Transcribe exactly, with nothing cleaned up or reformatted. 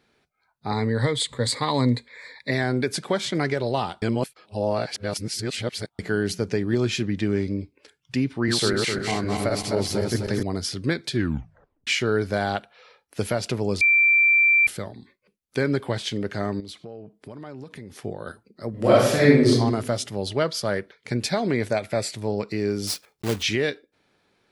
I'm your host, Chris Holland, and it's a question I get a lot. Makers that they really should be doing deep research on the festivals they think they want to submit to, sure that the festival is a film. Then the question becomes, well, what am I looking for? What things on a festival's website can tell me if that festival is legit